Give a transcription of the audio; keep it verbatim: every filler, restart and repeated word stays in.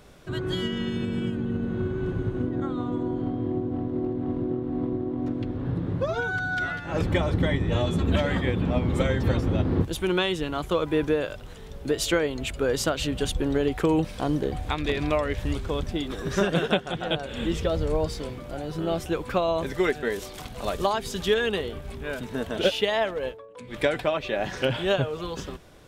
That was crazy. That was very good. I'm very impressed with that. It's been amazing. I thought it'd be a bit, a bit strange, but it's actually just been really cool. Andy, Andy and Laurie from the Cortinas. Yeah, these guys are awesome, and it's a nice little car. It's a cool experience. I like it. Life's a journey. Yeah. Share it. We go car share. Yeah, it was awesome.